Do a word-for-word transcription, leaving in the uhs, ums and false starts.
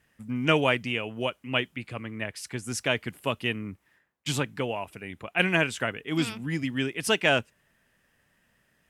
no idea what might be coming next because this guy could fucking just like go off at any point. I don't know how to describe it. It was mm. really, really. It's like a.